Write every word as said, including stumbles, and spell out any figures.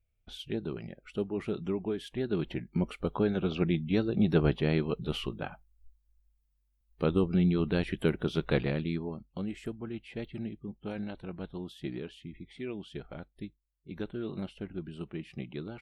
следования, чтобы уже другой следователь мог спокойно развалить дело, не доводя его до суда. Подобные неудачи только закаляли его. Он еще более тщательно и пунктуально отрабатывал все версии, фиксировал все факты и готовил настолько безупречные дела,